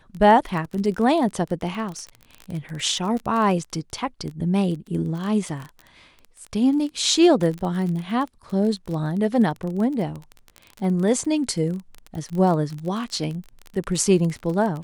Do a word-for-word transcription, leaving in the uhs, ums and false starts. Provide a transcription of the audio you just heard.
Beth happened to glance up at the house, and her sharp eyes detected the maid, Eliza, standing shielded behind the half-closed blind of an upper window, and listening to, as well as watching, the proceedings below.